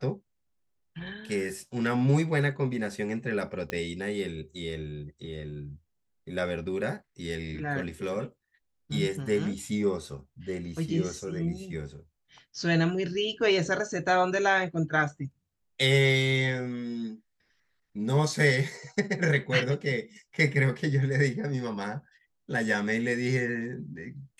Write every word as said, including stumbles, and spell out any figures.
lacto, que es una muy buena combinación entre la proteína y, el, y, el, y, el, y la verdura y el la... coliflor. Y uh-huh. es delicioso, delicioso, Oye, sí. delicioso. Suena muy rico. ¿Y esa receta dónde la encontraste? Eh, no sé. Recuerdo que, que creo que yo le dije a mi mamá, la llamé y le dije,